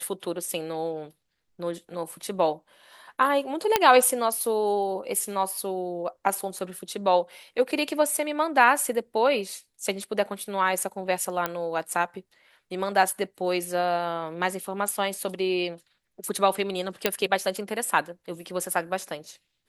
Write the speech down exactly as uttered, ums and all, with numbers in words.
futuro, assim, no, no, no futebol. Ai, muito legal esse nosso, esse nosso assunto sobre futebol. Eu queria que você me mandasse depois, se a gente puder continuar essa conversa lá no WhatsApp, me mandasse depois ah, mais informações sobre o futebol feminino, porque eu fiquei bastante interessada. Eu vi que você sabe bastante.